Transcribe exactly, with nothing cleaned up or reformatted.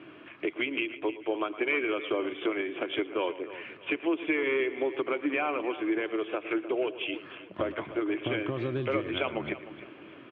e quindi può, può mantenere la sua versione di sacerdote. Se fosse molto brasiliano forse direbbero sacerdoci, qualcosa del genere, qualcosa del però genere. Diciamo che